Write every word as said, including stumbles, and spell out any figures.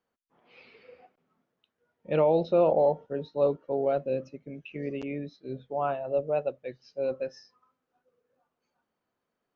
It also offers local weather to computer users via the WeatherBug service.